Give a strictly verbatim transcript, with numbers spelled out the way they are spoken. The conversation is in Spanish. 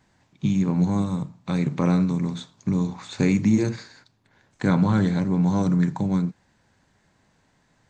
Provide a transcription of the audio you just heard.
y vamos a, a ir parando los, los seis días que vamos a viajar, vamos a dormir como en